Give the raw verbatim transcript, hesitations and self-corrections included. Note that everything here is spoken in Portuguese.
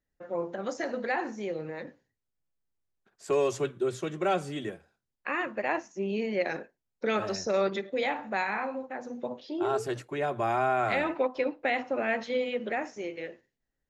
Então você é do Brasil, né? Sou, sou, eu sou de Brasília. Ah, Brasília. Pronto, eu É. sou de Cuiabá, no caso um pouquinho, Ah, você é de é um Cuiabá. pouquinho perto lá de Brasília.